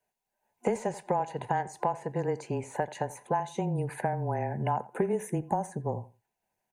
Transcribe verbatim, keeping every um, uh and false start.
This has brought advanced possibilities such as flashing new firmware not previously possible.